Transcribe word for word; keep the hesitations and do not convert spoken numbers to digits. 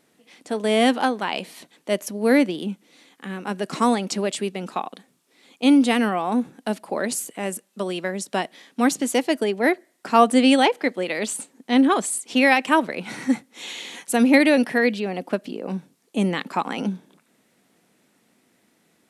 to live a life that's worthy um, of the calling to which we've been called. In general, of course, as believers, but more specifically, we're called to be life group leaders and hosts here at Calvary. So I'm here to encourage you and equip you in that calling.